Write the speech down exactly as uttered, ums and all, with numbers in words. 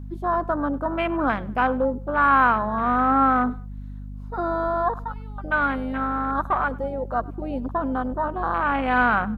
ใช่แต่มันก็ไม่เหมือนกันหรือเปล่าอ่ะเออเขาอยู่ไหนอ่ะเขาอาจจะอยู่กับผู้หญิงคนนั้นก็ได้อ่ะ